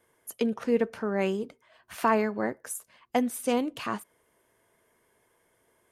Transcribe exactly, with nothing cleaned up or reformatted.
include a parade, fireworks, and sandcastles